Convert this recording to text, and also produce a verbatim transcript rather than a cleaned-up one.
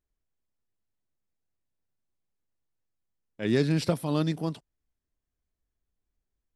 Aí a gente está falando enquanto